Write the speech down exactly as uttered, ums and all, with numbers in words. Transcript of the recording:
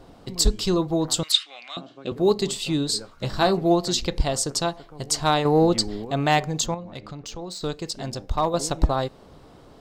a two kilovolt transformer, a voltage fuse, a high voltage capacitor, a diode, a magnetron, a control circuit and a power supply.